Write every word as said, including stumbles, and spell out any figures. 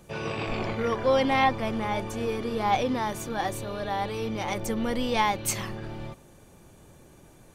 Roƙona ga Najeriya, ina so a saurare ni a ji muryata.